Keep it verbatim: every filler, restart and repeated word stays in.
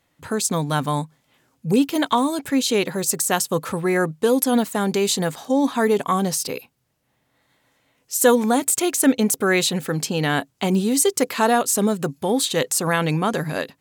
personal level, we can all appreciate her successful career built on a foundation of wholehearted honesty. So let's take some inspiration from Tina and use it to cut out some of the bullshit surrounding motherhood.